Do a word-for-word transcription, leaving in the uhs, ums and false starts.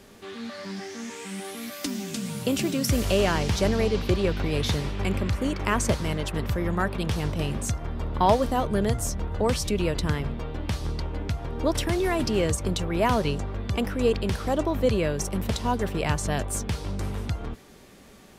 Introducing A I-generated video creation and complete asset management for your marketing campaigns, all without limits or studio time. We'll turn your ideas into reality and create incredible videos and photography assets.